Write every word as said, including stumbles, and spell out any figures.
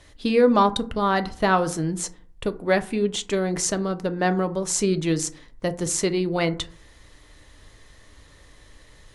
Here multiplied thousands took refuge during some of the memorable sieges that the city went